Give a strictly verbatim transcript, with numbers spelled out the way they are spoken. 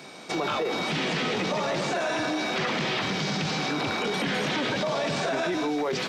Like this. People always